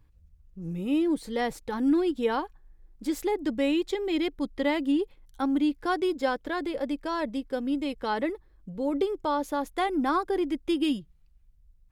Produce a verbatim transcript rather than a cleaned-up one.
में उसलै सटन्न होई गेआ जिसलै दुबई च मेरे पुत्तरै गी अमरीका दी जातरा दे अधिकार दी कमी दे कारण बोर्डिंग पास आस्तै नांह् करी दित्ती गेई।